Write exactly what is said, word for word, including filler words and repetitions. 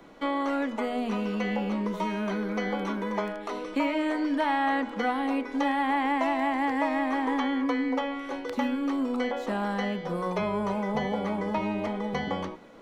Or danger in that bright land to which I go.